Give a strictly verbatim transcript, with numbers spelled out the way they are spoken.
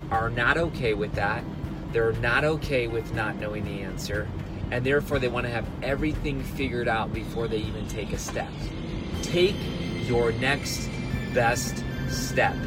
are not okay with that. They're not okay with not knowing the answer. And therefore, they want to have everything figured out before they even take a step. Take your next best step.